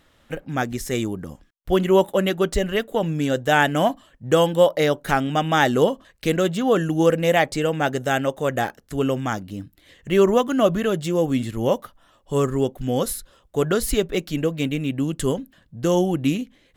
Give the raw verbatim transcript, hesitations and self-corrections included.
magiseyudo. Puonjruok onego otenre kuom miyo dhano dongo e okang' mamalo kendo jiwo luor ne ratiro mag dhano koda thuolo maggi. Riwruogno biro jiwo winjruok, horuok mos, kod osiep e kind ogendini duto, dhoudi,